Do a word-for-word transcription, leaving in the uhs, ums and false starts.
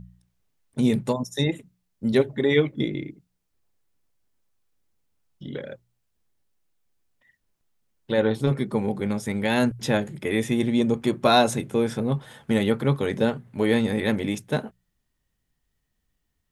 Y entonces yo creo que, cla- claro, es lo que como que nos engancha, que querer seguir viendo qué pasa y todo eso, ¿no? Mira, yo creo que ahorita voy a añadir a mi lista.